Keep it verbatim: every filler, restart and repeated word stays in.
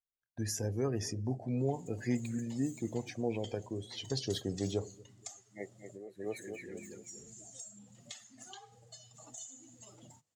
de saveur et c'est beaucoup moins régulier que quand tu manges un tacos. Je sais pas si tu vois ce que je veux dire. Ouais, ouais, je vois je vois ce que tu veux dire.